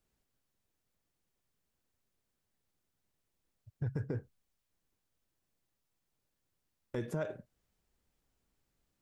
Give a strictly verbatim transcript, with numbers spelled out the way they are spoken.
哎，他